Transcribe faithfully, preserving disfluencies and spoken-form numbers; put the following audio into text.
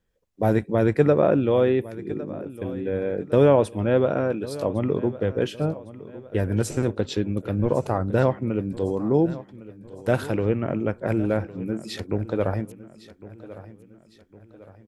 بعد بعد كده بقى اللي هو ايه في ال- في الدوله العثمانيه بقى، الاستعمار الاوروبي يا باشا. يعني الناس اللي ما كانتش انه كان نور قطع عندها واحنا اللي بندور لهم، دخلوا هنا قال لك الله الناس دي شكلهم كده رايحين